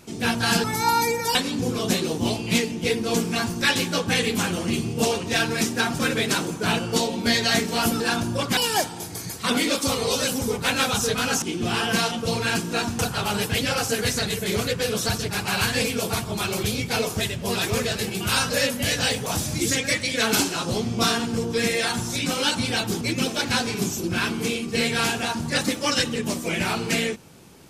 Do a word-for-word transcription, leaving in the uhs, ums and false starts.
A ninguno de los dos entiendo nada. Carlito Pérez y Manolín ya no están, vuelven a juntar, pues me da igual blanco. Amigos todos los de fútbol, carnaval, semanas y Maradona, trataba de peña la cerveza, ni Feijóo ni Pedro Sánchez, catalanes y los vascos, Manolín y Carlos Pérez, por la gloria de mi madre me da igual. Dicen que tirarán la bomba nuclear, si no la tira tú, y no toca ni un tsunami llegará, ya estoy por dentro y por fuera me...